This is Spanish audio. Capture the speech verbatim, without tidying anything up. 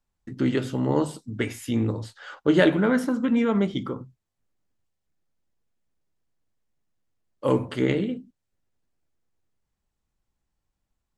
Tú y yo somos vecinos. Oye, ¿alguna vez has venido a México? Ok.